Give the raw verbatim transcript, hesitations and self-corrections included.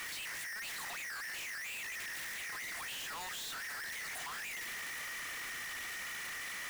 so silent and quiet.